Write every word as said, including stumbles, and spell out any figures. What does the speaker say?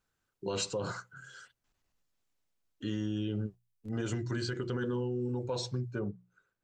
lá está. E mesmo por isso é que eu também não, não passo muito tempo.